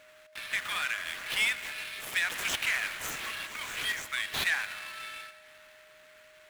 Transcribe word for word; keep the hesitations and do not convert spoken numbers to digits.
Agora, Kid versus Cat no Disney Channel.